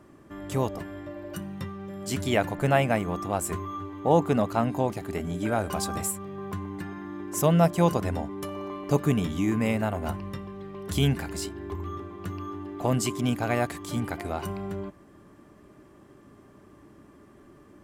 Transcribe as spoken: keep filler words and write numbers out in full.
京都。時期や国内外を問わず多くの観光客でにぎわう場所です。そんな京都でも特に有名なのが金閣寺。金色に輝く金閣は